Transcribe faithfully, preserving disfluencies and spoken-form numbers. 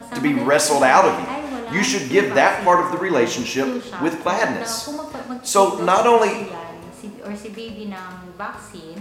to be wrestled out of you. You should give that part of the relationship with gladness. So not only